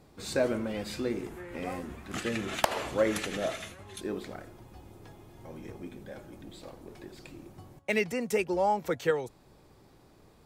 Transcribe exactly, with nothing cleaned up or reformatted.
Seven-man sled, and the thing was raising up. It was like, oh yeah, we can definitely do something with this kid. And it didn't take long for Carol